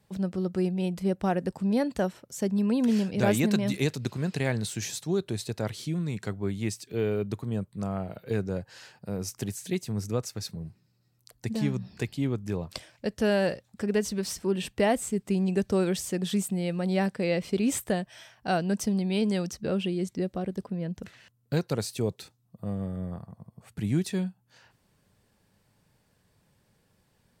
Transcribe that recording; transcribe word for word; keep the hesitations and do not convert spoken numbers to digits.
нужно было бы иметь две пары документов с одним именем и да, разными... Да, и этот, этот документ реально существует, то есть это архивный, как бы есть э, документ на Эда э, с тридцать третьим и с двадцать восьмым. Такие, да. вот, такие вот дела. Это когда тебе всего лишь пять, и ты не готовишься к жизни маньяка и афериста, но тем не менее у тебя уже есть две пары документов. Это растет э, в приюте.